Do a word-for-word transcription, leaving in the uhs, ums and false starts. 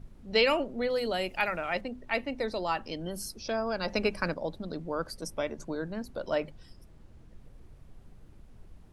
they don't really like, I don't know. I think, I think there's a lot in this show, and I think it kind of ultimately works despite its weirdness, but like,